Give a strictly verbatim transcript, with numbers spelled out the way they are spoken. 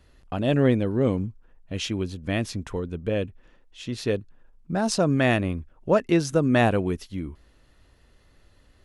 On entering the room, as she was advancing toward the bed, she said, "Massa Manning, what is the matter with you?"